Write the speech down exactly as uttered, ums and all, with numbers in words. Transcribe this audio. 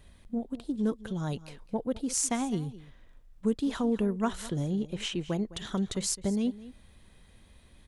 What would he look like? What would he say? Would he hold her roughly if she went to Hunter Spinney?